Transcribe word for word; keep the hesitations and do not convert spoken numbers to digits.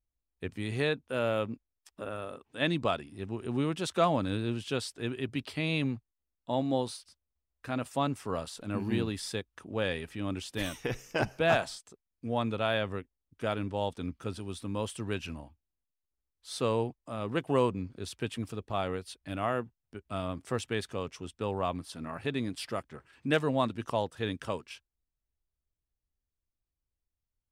if you hit um, uh, anybody, if, if we were just going. It, it was just, it, it became almost kind of fun for us in a mm-hmm. really sick way, if you understand. The best one that I ever got involved in because it was the most original. So uh, Rick Rhoden is pitching for the Pirates, and our uh, first base coach was Bill Robinson, our hitting instructor. He never wanted to be called hitting coach.